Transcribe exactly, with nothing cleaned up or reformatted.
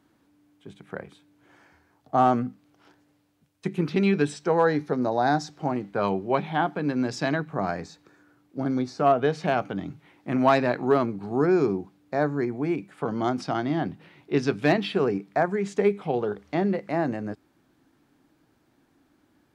just a phrase. Um, to continue the story from the last point, though, what happened in this enterprise when we saw this happening and why that room grew every week for months on end is eventually every stakeholder end to end in the